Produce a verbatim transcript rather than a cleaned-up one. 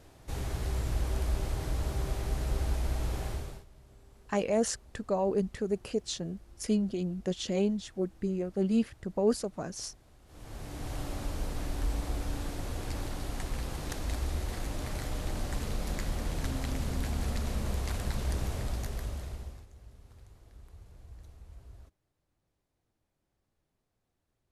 I asked to go into the kitchen, thinking the change would be a relief to both of us.